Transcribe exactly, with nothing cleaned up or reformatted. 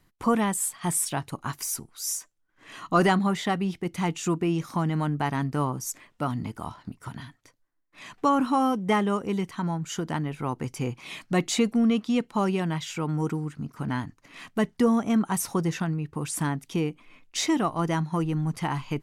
پر از حسرت و افسوس. آدم‌ها شبیه به تجربه خانمان برانداز به آن نگاه می‌کنند. بارها دلایل تمام شدن رابطه و چگونگی پایانش را مرور می‌کنند و دائم از خودشان می‌پرسند که چرا آدم‌های متعهد